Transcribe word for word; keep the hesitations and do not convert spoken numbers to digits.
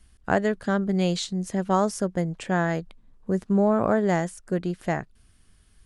Other combinations have also been tried with more or less good effect.